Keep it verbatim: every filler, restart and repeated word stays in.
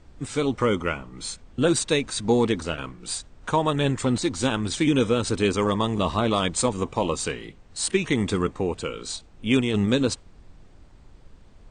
Fill programs, low-stakes board exams, common entrance exams for universities are among the highlights of the policy. Speaking to reporters, Union Minister